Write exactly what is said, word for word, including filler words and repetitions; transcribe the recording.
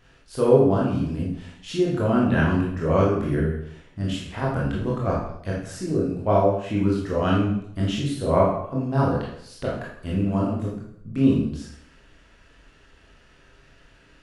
So one evening she had gone down to draw the beer, and she happened to look up at the ceiling while she was drawing, and she saw a mallet stuck in one of the beams.